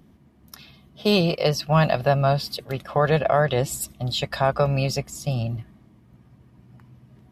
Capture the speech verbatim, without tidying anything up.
He is one of the most recorded artists in Chicago music scene.